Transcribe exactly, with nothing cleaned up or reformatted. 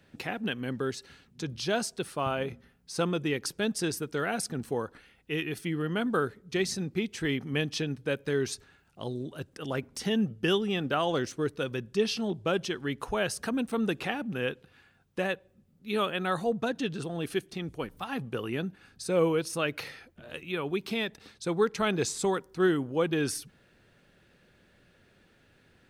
cabinet members to justify some of the expenses that they're asking for. If you remember, Jason Petrie mentioned that there's a, a, like ten billion dollars worth of additional budget requests coming from the cabinet that, you know, and our whole budget is only fifteen point five billion dollars. So it's like, uh, you know, we can't, so we're trying to sort through what is